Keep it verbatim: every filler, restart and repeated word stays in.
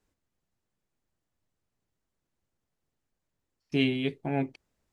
Sí, es como